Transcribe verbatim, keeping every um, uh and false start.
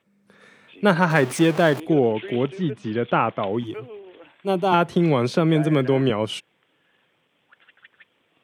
那他还接待过国际级的大导演。那大家听完上面这么多描述，